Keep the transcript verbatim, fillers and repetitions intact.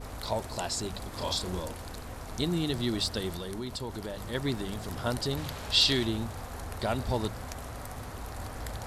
cult classic across the world. In the interview with Steve Lee, we talk about everything from hunting, shooting, gun politics,